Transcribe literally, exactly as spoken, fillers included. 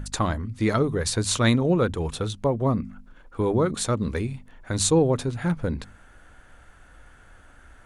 time the ogress had slain all her daughters but one, who awoke suddenly and saw what had happened.